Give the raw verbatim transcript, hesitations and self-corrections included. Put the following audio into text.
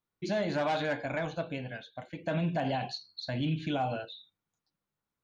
La cornisa és a base de carreus de pedres, perfectament tallats, seguint filades.